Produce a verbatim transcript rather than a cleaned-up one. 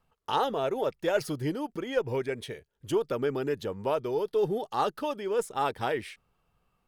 આ મારું અત્યાર સુધીનું પ્રિય ભોજન છે, જો તમે મને જમવા દો, તો હું આખો દિવસ આ ખાઈશ.